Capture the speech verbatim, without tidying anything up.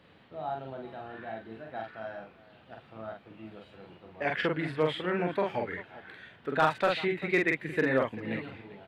তো আনুমানিক আমার আইডিয়া গাছটা একশো বিশ বছরের মতো হবে। তো গাছটা সেই থেকে দেখতেছেন এরকমই নাকি?